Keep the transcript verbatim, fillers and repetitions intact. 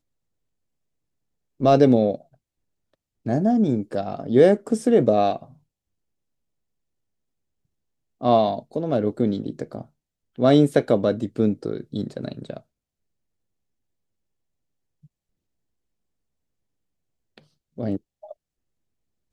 まあでも、しちにんか。予約すれば、ああ、この前ろくにんで行ったか。ワイン酒場ディプンといいんじゃないんじゃ。ワイン